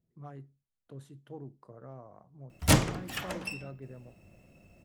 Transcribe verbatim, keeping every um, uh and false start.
毎年取るから、もう町内会費だけでも